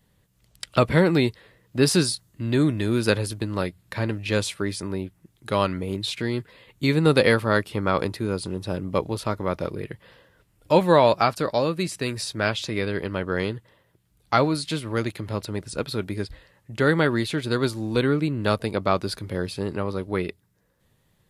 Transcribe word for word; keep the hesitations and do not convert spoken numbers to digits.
Apparently, this is new news that has been like kind of just recently gone mainstream, even though the air fryer came out in two thousand ten, but we'll talk about that later. Overall, after all of these things smashed together in my brain, I was just really compelled to make this episode because during my research, there was literally nothing about this comparison, and I was like, wait,